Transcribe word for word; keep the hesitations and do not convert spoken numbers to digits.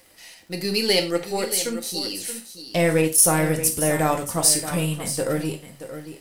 Megumi Lim reports from Kyiv. Air raid sirens blared out across Ukraine in the early